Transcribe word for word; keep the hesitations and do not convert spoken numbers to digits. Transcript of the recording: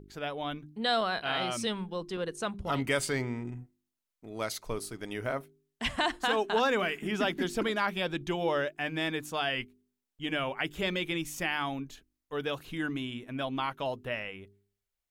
to that one. No, I, um, I assume we'll do it at some point. I'm guessing less closely than you have. So, well, anyway, he's like, there's somebody knocking at the door, and then it's like, you know, I can't make any sound or they'll hear me and they'll knock all day.